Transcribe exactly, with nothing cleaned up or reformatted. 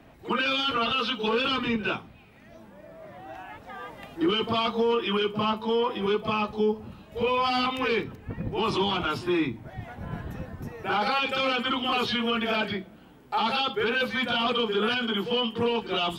Kune vanhu vakazvigovera minda. Iwe pako, iwe pako, iwe pako. Ko vamwe vozowana sei? Ndakataura ndiri kumasvingo ndikati akabenefit out of the land reform program